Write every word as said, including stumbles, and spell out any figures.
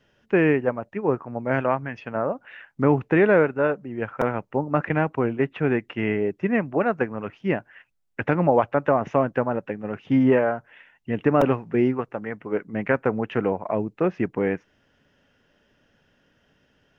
Bastante llamativo, como me lo has mencionado. Me gustaría, la verdad, vi- viajar a Japón, más que nada por el hecho de que tienen buena tecnología. Están como bastante avanzados en tema de la tecnología y el tema de los vehículos también, porque me encantan mucho los autos y pues